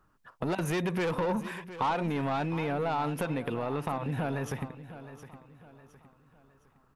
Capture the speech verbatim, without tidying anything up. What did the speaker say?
मतलब जिद पे हो, हार नहीं माननी, मतलब आंसर निकलवा लो सामने वाले से।